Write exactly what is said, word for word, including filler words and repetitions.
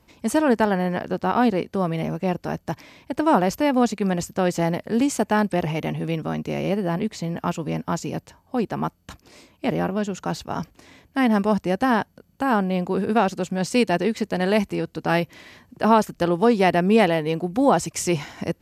Ja siellä oli tällainen tota, Airi Tuominen, joka kertoo, että, että vaaleista ja vuosikymmenestä toiseen lisätään perheiden hyvinvointia ja jätetään yksin asuvien asiat hoitamatta. Eriarvoisuus kasvaa. Näin hän pohtii. Ja tämä, tämä on niin kuin hyvä osoitus myös siitä, että yksittäinen lehtijuttu tai haastattelu voi jäädä mieleen niin kuin vuosiksi. Et